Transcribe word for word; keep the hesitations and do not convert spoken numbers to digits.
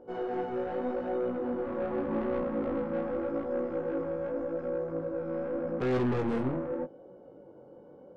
Ormanın